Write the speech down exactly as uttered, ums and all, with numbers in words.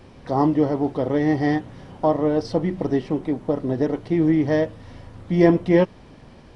काम जो है वो कर रहे हैं और सभी प्रदेशों के ऊपर नज़र रखी हुई है। PM care